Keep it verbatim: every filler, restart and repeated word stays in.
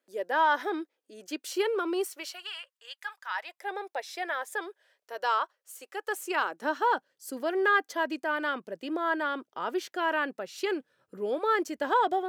यदा अहम् ईजिप्शियन् मम्मीस् विषये एकं कार्यक्रमं पश्यन् आसं तदा सिकतस्य अधः सुवर्णाच्छादितानां प्रतिमानाम् आविष्कारान् पश्यन् रोमाञ्चितः अभवम्।